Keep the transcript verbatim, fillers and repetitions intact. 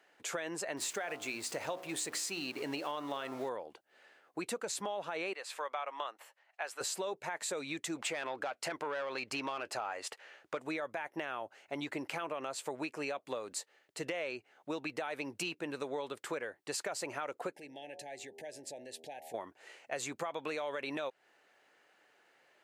trends and strategies to help you succeed in the online world. We took a small hiatus for about a month as the Slow Paxo YouTube channel got temporarily demonetized, but we are back now and you can count on us for weekly uploads. Today, we'll be diving deep into the world of Twitter, discussing how to quickly monetize your presence on this platform. As you probably already know,